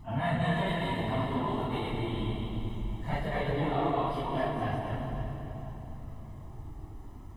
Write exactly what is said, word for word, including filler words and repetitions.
หน้าที่แค่นี้ทำตัวปกติดีใครจะไปรู้เราเราคิดแบบนั้น